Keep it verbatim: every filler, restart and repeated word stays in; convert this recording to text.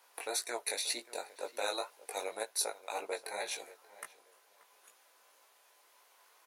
preskaŭ kaŝita de bela parameca arbetaĵo.